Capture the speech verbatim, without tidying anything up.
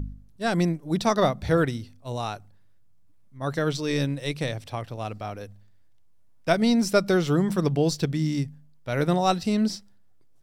Yeah, I mean, we talk about parity a lot. Mark Eversley and A K have talked a lot about it. That means that there's room for the Bulls to be better than a lot of teams.